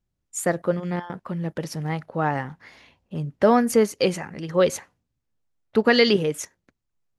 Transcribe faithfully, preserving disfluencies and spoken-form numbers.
estar con una, con la persona adecuada. Entonces, esa, elijo esa. ¿Tú cuál eliges?